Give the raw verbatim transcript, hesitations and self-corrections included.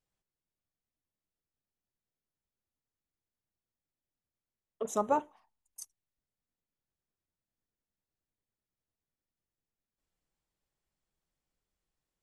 Sympa.